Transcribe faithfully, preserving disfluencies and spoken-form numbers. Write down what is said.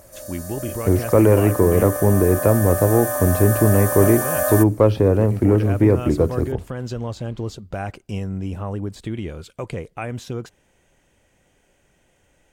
Euskal Herriko erakundeetan badago kontsentsu nahikorik foru pasearen filosofia aplikatzeko.